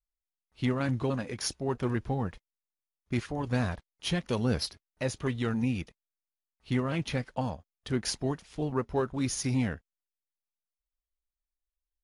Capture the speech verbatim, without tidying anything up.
Here I'm gonna export the report. Before that, check the list, as per your need. Here I check all, to export full report we see here.